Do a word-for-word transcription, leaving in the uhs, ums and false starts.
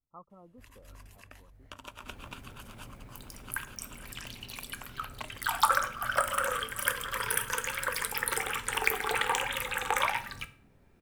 How can I get there? asked Dorothy.